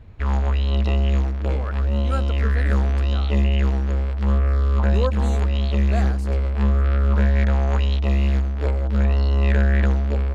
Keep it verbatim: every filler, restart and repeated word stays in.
You have to prove anyone to die. You're being the best.